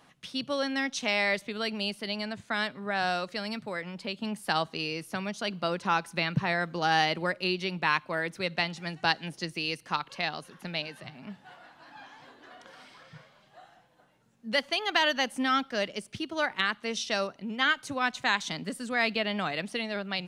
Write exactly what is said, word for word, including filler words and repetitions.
people in their chairs, people like me sitting in the front row, feeling important, taking selfies, so much like Botox, vampire blood. We're aging backwards. We have Benjamin Button's disease, cocktails. It's amazing. The thing about it that's not good is people are at this show not to watch fashion. This is where I get annoyed. I'm sitting there with my